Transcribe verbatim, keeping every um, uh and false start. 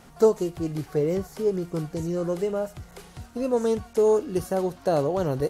toque que diferencie mi contenido de los demás y de momento les ha gustado. Bueno, de,